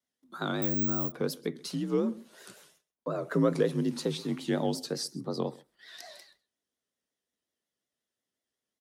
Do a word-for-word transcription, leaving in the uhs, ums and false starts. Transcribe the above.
meiner Perspektive. Ja, können wir gleich mal die Technik hier austesten. Pass auf.